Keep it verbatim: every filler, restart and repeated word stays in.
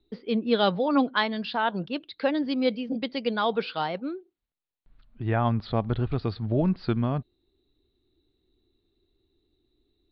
es in Ihrer Wohnung einen Schaden gibt. Können Sie mir diesen bitte genau beschreiben? Ja, und zwar betrifft das das Wohnzimmer.